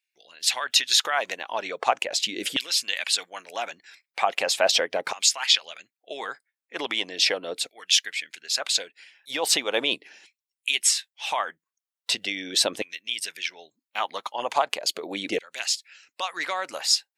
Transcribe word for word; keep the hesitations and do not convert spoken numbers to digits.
It's hard to describe in an audio podcast. You, if you listen to episode one eleven, podcastfasttrack.com slash 11, or it'll be in the show notes or description for this episode, you'll see what I mean. It's hard to do something that needs a visual outlook on a podcast, but we did our best. But regardless,